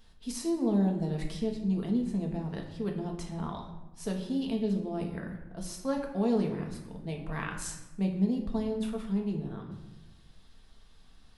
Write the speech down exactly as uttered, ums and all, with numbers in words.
He soon learned that if Kit knew anything about it, he would not tell. So he and his lawyer, a slick, oily rascal named Brass, made many plans for finding them.